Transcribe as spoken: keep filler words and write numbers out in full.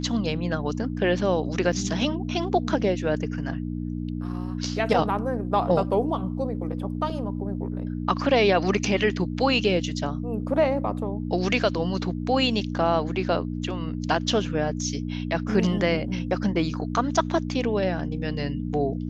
엄청 예민하거든. 그래서 우리가 진짜 행, 행복하게 해줘야 돼 그날. 아, 야, 그럼 야, 나는 나, 나 어. 너무 안 꾸미골래. 적당히만 꾸미골래. 아 그래, 야 우리 걔를 돋보이게 해주자. 응, 그래, 맞아. 어, 우리가 너무 돋보이니까 우리가 좀 낮춰줘야지. 야 응, 근데 응, 야 응. 근데 이거 깜짝 파티로 해 아니면은 뭐